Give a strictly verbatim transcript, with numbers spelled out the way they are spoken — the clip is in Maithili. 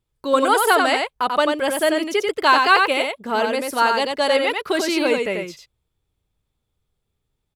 कोनो समय अपन प्रसन्नचित्त काका के घर में स्वागत करय में खुशी होइत अछि।